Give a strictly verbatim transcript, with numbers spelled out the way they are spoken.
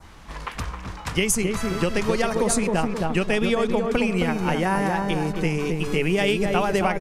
Jaycee, yo tengo ya las cositas. Yo te vi hoy con Plinia allá, este, y te vi ahí que estaba de vacaciones.